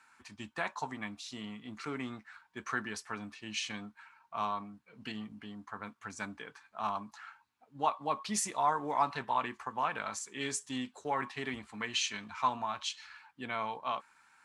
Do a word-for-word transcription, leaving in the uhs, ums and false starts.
to detect COVID nineteen, including the previous presentation um, being, being pre presented. Um, what, what P C R or antibody provide us is the qualitative information, how much, you know, uh,